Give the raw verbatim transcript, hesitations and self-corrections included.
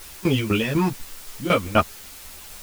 You limb, you have nothing.